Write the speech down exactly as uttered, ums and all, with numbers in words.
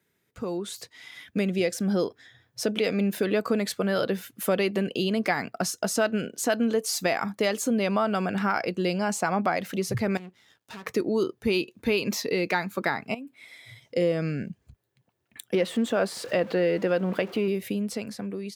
post med en virksomhed, så bliver mine følgere kun eksponeret for det den ene gang, og, og så, er den, så er den lidt svær. Det er altid nemmere, når man har et længere samarbejde, fordi så kan man pakke det ud pæ- pænt øh, gang for gang, ikke? Øhm, og jeg synes også, at øh, det var nogle rigtig fine ting, som Louise